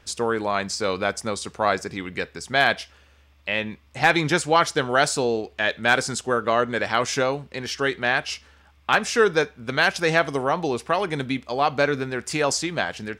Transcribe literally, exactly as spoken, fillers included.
storyline, so that's no surprise that he would get this match. And having just watched them wrestle at Madison Square Garden at a house show in a straight match, I'm sure that the match they have at the Rumble is probably going to be a lot better than their T L C match. And their